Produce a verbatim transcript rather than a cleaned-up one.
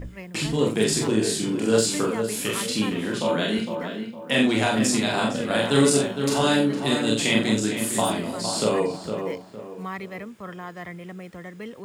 People have basically assumed this for fifteen years already, and we haven't seen it happen, right? There was a time in the Champions League finals, so